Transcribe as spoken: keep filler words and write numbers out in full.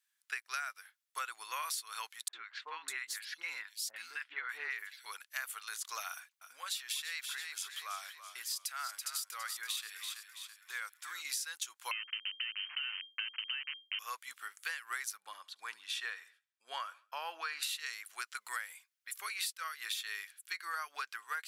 Thick lather, but it will also help you to exfoliate your skin and lift your hair for an effortless glide. Once your shave cream is applied, it's time to start your shave. There are three essential parts to help you prevent razor bumps when you shave. One, always shave with the grain. Before you start your shave, figure out what direction